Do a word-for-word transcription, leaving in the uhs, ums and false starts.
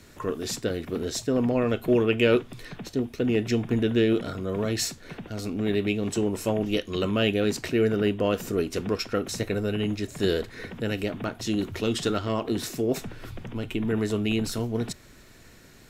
at this stage, but there's still a mile and a quarter to go, still plenty of jumping to do, and the race hasn't really begun to unfold yet. And Lamego is clearing the lead by three to Brushstroke second, and then an Ninja third. Then I get back to close to the Heart, who's fourth, making memories on the inside.